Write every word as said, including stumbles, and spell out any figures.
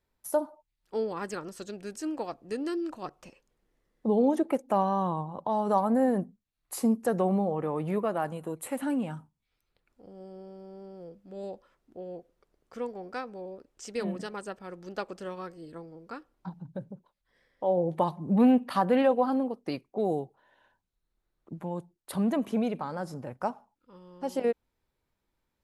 써? 어, 아직 안 왔어. 좀 늦은 거 같, 늦는 거 같아. 너무 좋겠다. 아, 나는 진짜 너무 어려워. 육아 난이도 최상이야. 어, 뭐, 뭐, 그런 건가? 뭐, 집에 응. 오자마자 바로 문 닫고 들어가기 이런 건가? 어, 막 문 닫으려고 하는 것도 있고, 뭐 점점 비밀이 많아진달까? 어, 사실